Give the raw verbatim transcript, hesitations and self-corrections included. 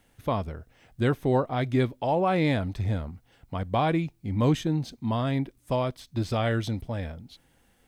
Father. Therefore I give all I am to him, my body, emotions, mind, thoughts, desires, and plans.